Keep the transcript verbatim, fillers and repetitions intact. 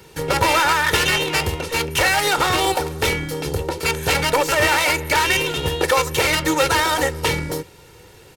carry you home. Don't say I ain't got it, because I can't do without it.